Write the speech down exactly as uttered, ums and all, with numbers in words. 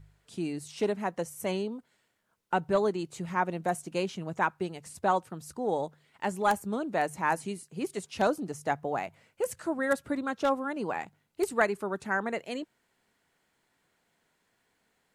accused should have had the same ability to have an investigation without being expelled from school as Les Moonves has. He's he's just chosen to step away. His career is pretty much over anyway. He's ready for retirement at any